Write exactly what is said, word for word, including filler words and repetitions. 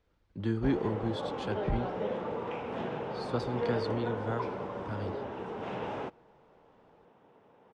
deux rue Auguste Chapuis, soixante-quinze mille vingt Paris.